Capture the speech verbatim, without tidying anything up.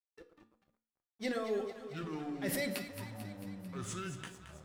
You know, I think... I think...